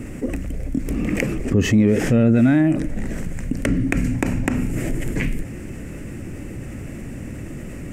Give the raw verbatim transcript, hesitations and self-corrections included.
pushing a bit further now.